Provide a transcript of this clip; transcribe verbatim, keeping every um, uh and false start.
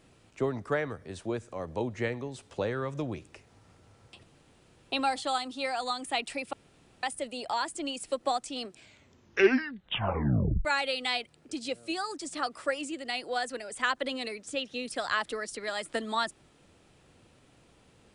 Jordan Kramer is with our Bojangles Player of the Week. Hey, Marshall, I'm here alongside Trey Fox, the rest of the Austin East football team. Friday night, did you feel just how crazy the night was when it was happening, and it would take you till afterwards to realize the monster?